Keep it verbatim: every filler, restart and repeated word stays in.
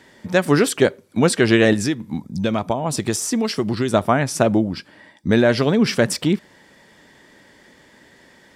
Il faut juste que, moi, ce que j'ai réalisé de ma part, c'est que si moi, je fais bouger les affaires, ça bouge. Mais la journée où je suis fatigué,